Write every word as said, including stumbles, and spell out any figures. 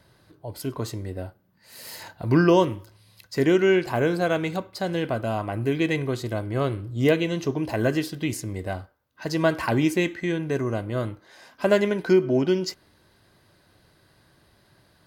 없을 것입니다. 물론 재료를 다른 사람의 협찬을 받아 만들게 된 것이라면 이야기는 조금 달라질 수도 있습니다. 하지만 다윗의 표현대로라면 하나님은 그 모든